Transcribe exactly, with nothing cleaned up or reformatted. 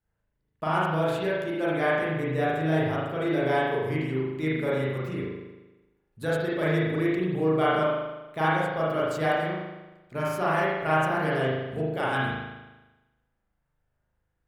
पाँच वर्षीय किन्डरगार्टेन विद्यार्थीलाई हतकडी लगाएको भिडियो टेप गरिएको थियो, जसले पहिले बुलेटिन बोर्डबाट कागजपत्र च्यात्यो र सहायक प्राचार्यलाई मुक्का हान्यो।